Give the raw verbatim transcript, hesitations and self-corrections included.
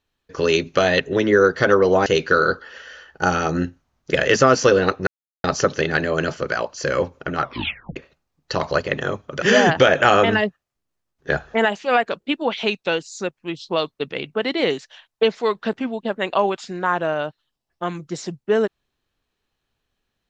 But when you're kind of relying taker, um, yeah, it's honestly not, not not something I know enough about, so I'm not like, talk like I know about. Yeah. But And um, I yeah, and I feel like uh, people hate the slippery slope debate, but it is. If we're because people kept saying, "Oh, it's not a um disability."